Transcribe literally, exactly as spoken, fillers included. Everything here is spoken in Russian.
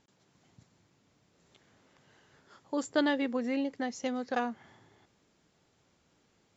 установи будильник на семь утра